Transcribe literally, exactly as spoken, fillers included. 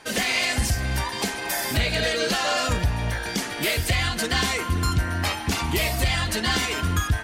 Dance, make a little love, get down tonight, get down tonight.